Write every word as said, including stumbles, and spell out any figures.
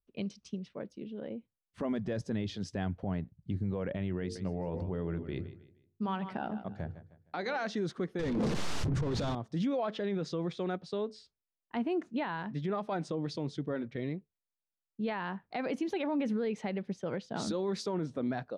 into team sports usually. From a destination standpoint, you can go to any race in the world. Where would it be? Monaco. Okay. I gotta ask you this quick thing before we sign off. Did you watch any of the Silverstone episodes? I think, yeah. Did you not find Silverstone super entertaining? Yeah. It seems like everyone gets really excited for Silverstone. Silverstone is the mecca.